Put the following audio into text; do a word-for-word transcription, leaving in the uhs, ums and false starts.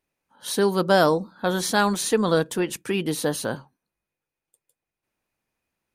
Silver Bell has a sound similar to its predecessor.